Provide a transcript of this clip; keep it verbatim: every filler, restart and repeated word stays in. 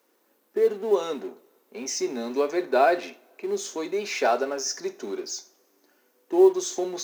perdoando, ensinando a verdade que nos foi deixada nas Escrituras. Todos fomos